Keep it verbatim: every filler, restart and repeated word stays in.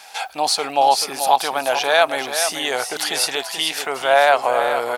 non seulement ces ordures ménagères, mais aussi euh, le tri sélectif, le verre, euh,